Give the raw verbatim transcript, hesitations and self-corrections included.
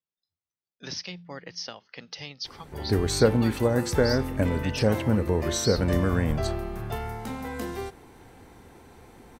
The skateboard itself contains crumbles. There were seventy flag staff and a detachment of over seventy Marines.